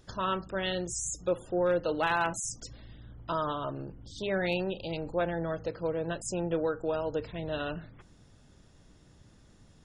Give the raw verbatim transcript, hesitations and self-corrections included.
conference before the last um, hearing in Gwener, North Dakota, and that seemed to work well to kind of